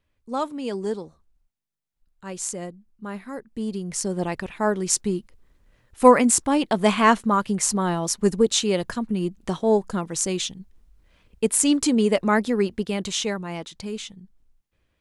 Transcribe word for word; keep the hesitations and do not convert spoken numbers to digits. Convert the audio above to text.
Love me a little, I said, my heart beating so that I could hardly speak. For in spite of the half-mocking smiles with which she had accompanied the whole conversation, it seemed to me that Marguerite began to share my agitation.